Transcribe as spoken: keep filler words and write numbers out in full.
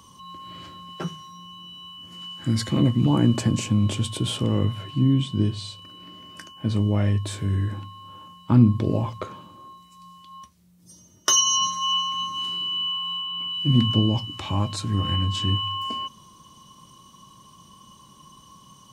And it's kind of my intention just to sort of use this as a way to unblock any blocked parts of your energy.